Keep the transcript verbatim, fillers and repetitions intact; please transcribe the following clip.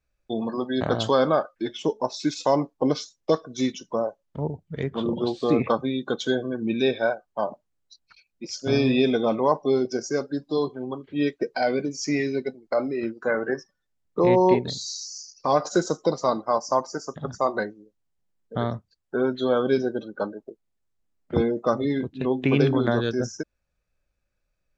तो मतलब ये हाँ। कछुआ है ना, एक सौ अस्सी साल प्लस तक जी चुका है। ओ, एक सौ मतलब जो अस्सी क- काफी कछुए हमें मिले हैं। हाँ, इसमें हाँ। ये लगा लो आप, जैसे अभी तो ह्यूमन की एक एवरेज सी एज अगर निकाल ले, एज का एवरेज, तो एट्टी नाइन। साठ से सत्तर साल, हाँ साठ से सत्तर हाँ। साल रहेंगे average। हाँ। तो जो एवरेज अगर निकाले तो, तो काफी उससे लोग बड़े तीन भी हो गुना जाते हैं ज्यादा। इससे।